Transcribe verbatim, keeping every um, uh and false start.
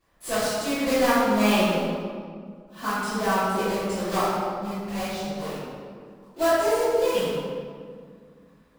Just do without name, hunted out to interrupt impatiently. What does it mean?